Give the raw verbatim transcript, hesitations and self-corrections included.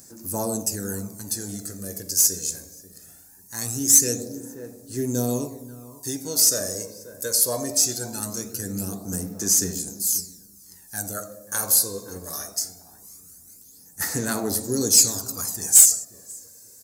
volunteering until you can make a decision. And he said, you know, people say that Swami Chidananda cannot make decisions. And they're absolutely right. And I was really shocked by this.